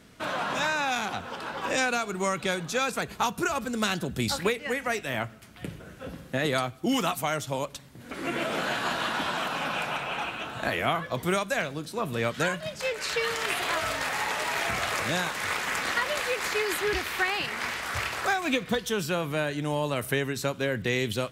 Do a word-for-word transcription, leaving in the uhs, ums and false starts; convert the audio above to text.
Yeah. Yeah, that would work out just fine. I'll put it up in the mantelpiece. Okay, wait, yeah. wait right there. There you are. Ooh, that fire's hot. There you are. I'll put it up there. It looks lovely up there. How did you choose? Um, yeah. How did you choose who to frame? Well, we get pictures of, uh, you know, all our favourites up there. Dave's up